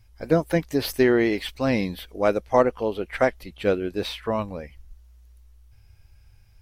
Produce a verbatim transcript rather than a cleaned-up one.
I don't think this theory explains why the particles attract each other this strongly.